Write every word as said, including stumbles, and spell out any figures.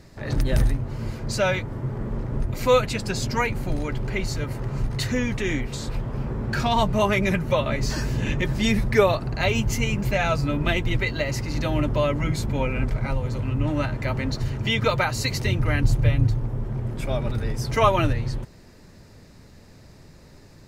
Yeah. So, for just a straightforward piece of two dudes car buying advice, if you've got eighteen thousand or maybe a bit less because you don't want to buy a roof spoiler and put alloys on and all that gubbins, if you've got about sixteen grand to spend, try one of these. Try one of these.